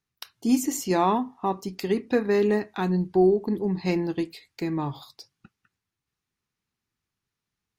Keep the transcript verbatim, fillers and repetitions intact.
Dieses Jahr hat die Grippewelle einen Bogen um Henrik gemacht.